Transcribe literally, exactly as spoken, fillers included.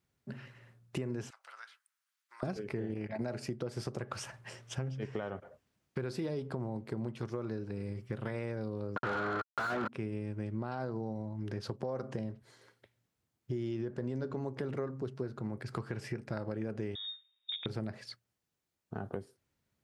tiendes a perder más sí, que sí. ganar si tú haces otra cosa, ¿sabes? Sí, claro. Pero sí hay como que muchos roles de guerrero, de tanque, de mago, de soporte. Y dependiendo como que el rol, pues puedes como que escoger cierta variedad de personajes. Ah, pues